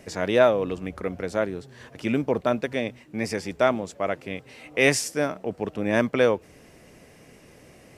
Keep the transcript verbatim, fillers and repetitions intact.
empresariado, los microempresarios. Aquí lo importante que necesitamos para que esta oportunidad de empleo